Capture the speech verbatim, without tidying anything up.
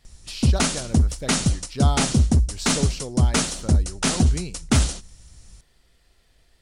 shutdown have affected your job, your social life, uh, your well-being.